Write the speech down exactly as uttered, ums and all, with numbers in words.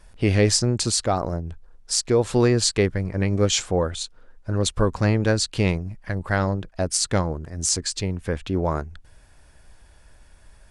He hastened to Scotland, skillfully escaping an English force, and was proclaimed as king and crowned at Scone in sixteen fifty-one.